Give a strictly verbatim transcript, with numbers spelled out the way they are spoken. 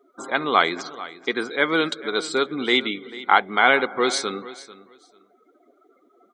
is analyzed, it is evident that a certain lady had married a person